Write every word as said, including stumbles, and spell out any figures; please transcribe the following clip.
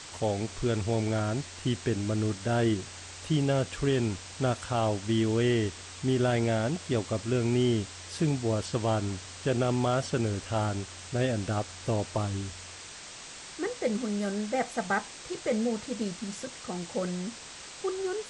ของเพื่อนร่วมงานที่เป็นมนุษย์ได้ที่หน้าเทรนด์หน้าข่าว วี โอ เอ มีรายงานเกี่ยวกับเรื่องนี้ซึ่งบัวสวรรค์จะนำมาเสนอทานในอันดับต่อไปมันเป็นหุ่นยนต์แบบสะบัดที่เป็นหมู่ที่ดีที่สุดของคนหุ่นยนต์